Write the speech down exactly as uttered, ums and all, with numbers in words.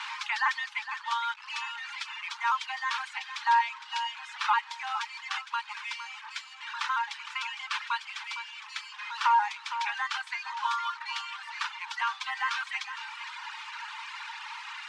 Girl, I know take it one thing. Deep down, girl, I know set it like bad girl, you make money big. High, say you make money big. High, girl, I know say you one thing. Deep down, girl, I know set it.